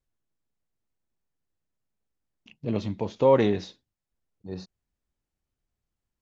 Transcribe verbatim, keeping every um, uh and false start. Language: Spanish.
de los impostores. Es,